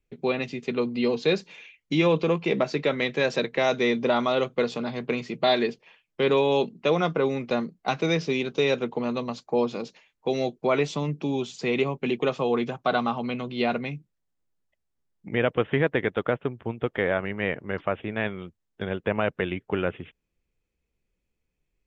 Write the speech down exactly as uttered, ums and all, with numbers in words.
pueden existir los dioses, y otro que básicamente es acerca del drama de los personajes principales. Pero te hago una pregunta, antes de seguirte recomendando más cosas, como cuáles son tus series o películas favoritas para más o menos guiarme. Mira, pues fíjate que tocaste un punto que a mí me, me fascina en, en el tema de películas y